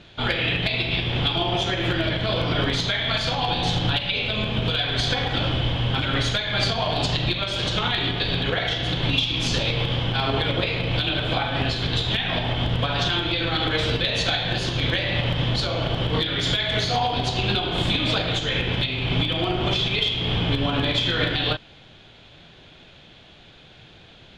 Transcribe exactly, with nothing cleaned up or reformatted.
I'm ready to paint again. I'm almost ready for another coat. I'm going to respect my solvents. I hate them, but I respect them. I'm going to respect my solvents and give us the time that the directions the P sheets say. Uh, we're going to wait another five minutes for this panel. By the time we get around the rest of the bedside, this will be ready. So we're going to respect our solvents, even though it feels like it's ready to paint. We don't want to push the issue. We want to make sure and let